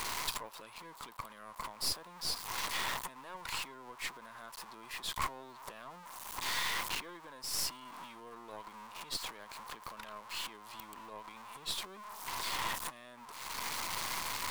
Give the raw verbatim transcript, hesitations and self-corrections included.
properly here, click on your account settings, and now here what you're gonna have to do, if you scroll down, here you're gonna see your login history. I can click on now here, view login history, and